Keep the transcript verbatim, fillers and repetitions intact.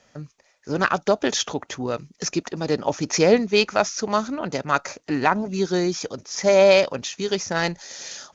so eine Art Doppelstruktur. Es gibt immer den offiziellen Weg, was zu machen, und der mag langwierig und zäh und schwierig sein.